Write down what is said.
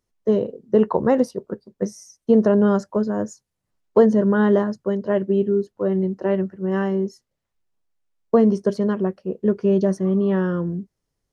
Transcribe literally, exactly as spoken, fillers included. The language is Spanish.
de- del comercio, porque pues si entran nuevas cosas, pueden ser malas, pueden traer virus, pueden entrar enfermedades, pueden distorsionar la que, lo que ya se venía,